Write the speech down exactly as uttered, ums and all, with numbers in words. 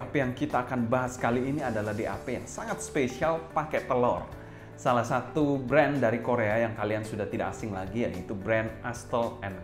Apa yang kita akan bahas kali ini adalah D A P yang sangat spesial pakai telur. Salah satu brand dari Korea yang kalian sudah tidak asing lagi, yaitu brand Astel and